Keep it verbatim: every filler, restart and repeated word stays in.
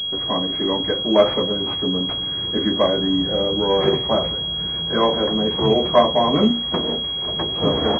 electronics. You don't get less of an instrument if you buy the uh, Roy Classic. They all have a nice roll top on them. So